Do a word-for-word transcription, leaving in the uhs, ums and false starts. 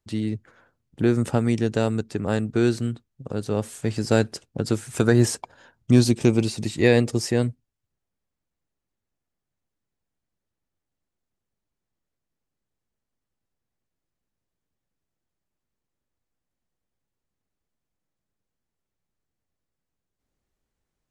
die Löwenfamilie da mit dem einen Bösen? Also auf welche Seite, also für, für welches Musical würdest du dich eher interessieren?